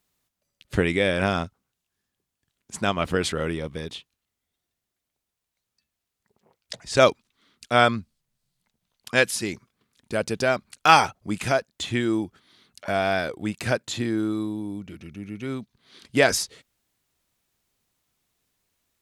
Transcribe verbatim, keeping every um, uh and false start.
Pretty good, huh? It's not my first rodeo, bitch. So, um, let's see. Da da da. Ah, we cut to, uh, we cut to. Do do do do do. Yes.